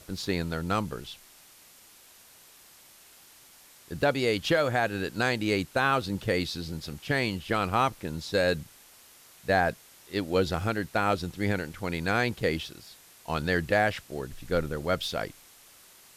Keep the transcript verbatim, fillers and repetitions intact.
discrepancy in their numbers. The W H O had it at ninety-eight thousand cases and some change. Johns Hopkins said that it was one hundred thousand three hundred twenty-nine cases on their dashboard if you go to their website.